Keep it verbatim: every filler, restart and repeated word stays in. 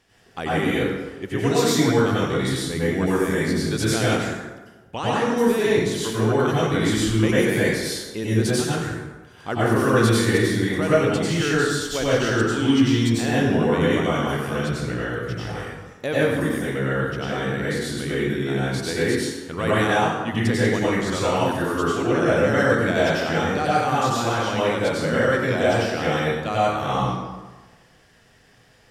Idea. If you want to see more companies make more things in this country, buy more things from more companies who make things in this country. I refer in this case to the incredible t-shirts, sweatshirts, blue jeans, and more made by my friends in American Giant. Everything American Giant makes is made in the United States. And right now, you can take twenty percent off your first order at American Giant dot com slash Mike. That's American Giant dot com.